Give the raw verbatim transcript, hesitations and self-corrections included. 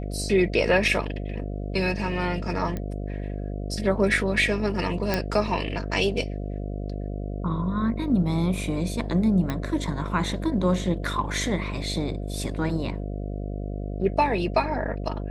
去别的省，因为他们可能就是会说身份可能会更好拿一点。哦，那你们学校，呃那你们课程的话是更多是考试还是写作业？一半儿一半儿吧。